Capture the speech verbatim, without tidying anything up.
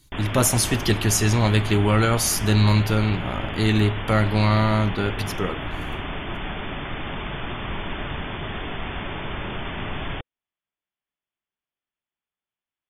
Il passe ensuite quelques saisons avec les Whalers d'Edmonton et les Penguins de Pittsburgh.